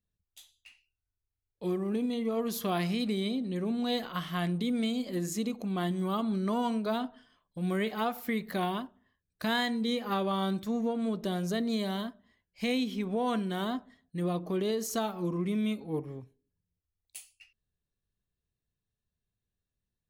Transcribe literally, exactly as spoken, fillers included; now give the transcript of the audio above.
Orurimi rw'oruswahili ni rumwe aha ndimi ezirikumanywa munonga omuri Afirika kandi abantu b'omu Tanzania haihi boona nibakoresa orurimi oru.